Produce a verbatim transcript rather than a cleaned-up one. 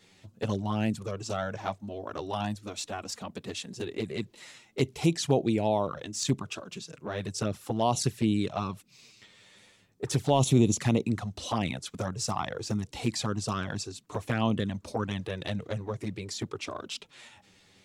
It aligns with our desire to have more. It aligns with our status competitions. It it it, it takes what we are and supercharges it, right? It's a philosophy of It's a philosophy that is kind of in compliance with our desires, and it takes our desires as profound and important and, and, and worthy of being supercharged.